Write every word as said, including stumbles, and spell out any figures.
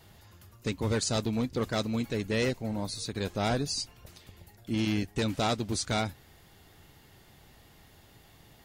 tem conversado muito, trocado muita ideia com nossos secretários e tentado buscar